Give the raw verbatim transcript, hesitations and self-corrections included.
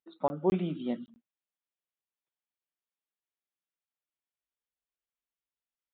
von Bolivien.